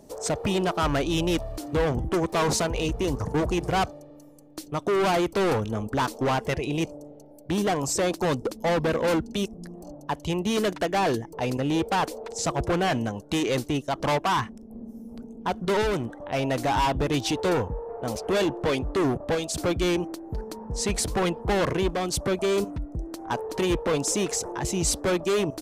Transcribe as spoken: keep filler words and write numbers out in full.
sa pinakamainit noong two thousand eighteen rookie draft. Nakuha ito ng Blackwater Elite bilang second overall pick at hindi nagtagal ay nalipat sa koponan ng T N T Katropa. At doon ay nag-a-average ito ng twelve point two points per game, six point four rebounds per game at three point six assists per game